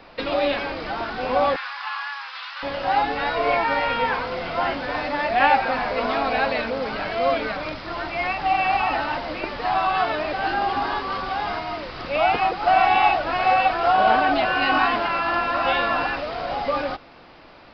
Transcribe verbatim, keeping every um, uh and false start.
Gracias, Señor, aleluya, gloria.